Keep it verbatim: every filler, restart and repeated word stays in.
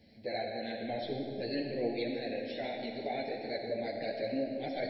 ደራርበና ድማሱ በዘንድሮው የምህር እርሻ የግብአት እጥረት በማጋጠሙ ማሳ